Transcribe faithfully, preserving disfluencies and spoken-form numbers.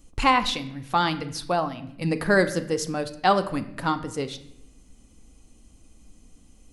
passion refined and swelling in the curves of this most eloquent composition.